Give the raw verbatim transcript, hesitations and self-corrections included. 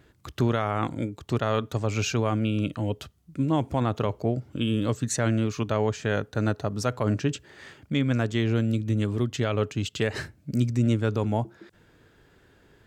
która, która towarzyszyła mi od no, ponad roku i oficjalnie już udało się ten etap zakończyć. Miejmy nadzieję, że on nigdy nie wróci, ale oczywiście nigdy nie wiadomo.